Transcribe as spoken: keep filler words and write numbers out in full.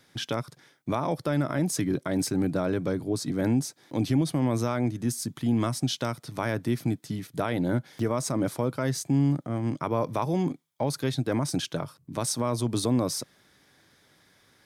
Start war auch deine einzige Einzelmedaille bei Großevents. Und hier muss man mal sagen, die Disziplin Massenstart war ja definitiv deine. Hier warst du am erfolgreichsten. Aber warum ausgerechnet der Massenstart? Was war so besonders?